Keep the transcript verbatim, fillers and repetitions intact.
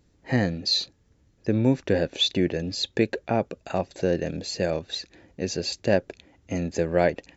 Hence, the move to have students pick up after themselves is A step in the right